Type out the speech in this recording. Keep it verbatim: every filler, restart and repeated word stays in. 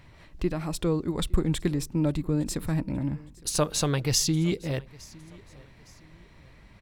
det, der har stået øverst på ønskelisten, når de er gået ind til forhandlingerne. Så, så man kan sige, at